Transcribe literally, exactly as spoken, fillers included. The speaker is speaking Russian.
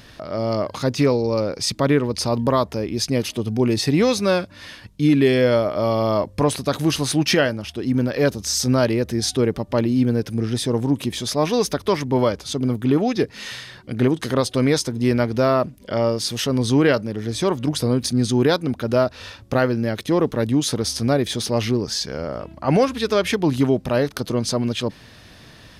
э, хотел сепарироваться от брата и снять что-то более серьезное, или э, просто так вышло случайно, что именно этот сценарий, эта история попали именно этому режиссеру в руки, и все сложилось. Так тоже бывает, особенно в Голливуде. Голливуд как раз то место, где иногда э, совершенно заурядный режиссер вдруг становится незаурядным, когда правильные актеры, продюсеры, сценарий, все сложилось. Э, а может быть, это вообще был его проект, который он с самого начала